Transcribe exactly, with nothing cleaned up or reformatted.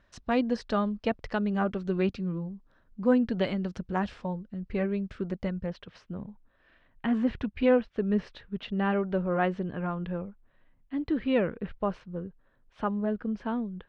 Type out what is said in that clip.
despite the storm, kept coming out of the waiting room, going to the end of the platform and peering through the tempest of snow, as if to pierce the mist which narrowed the horizon around her, and to hear, if possible, some welcome sound.